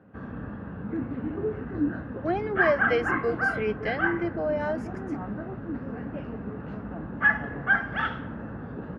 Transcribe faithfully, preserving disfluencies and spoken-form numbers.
When will these books return? The boy asked.